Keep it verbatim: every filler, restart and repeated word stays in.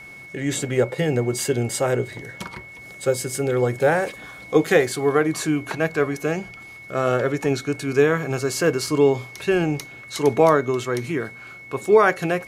There used to be a pin that would sit inside of here. So that sits in there like that. Okay, so we're ready to connect everything. Uh, everything's good through there. And as I said, this little pin, this little bar goes right here. Before I connect